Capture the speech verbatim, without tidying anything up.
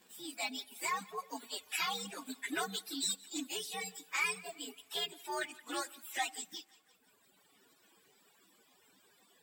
is an example of the kind of economic leap envisioned under the tenfold growth strategy.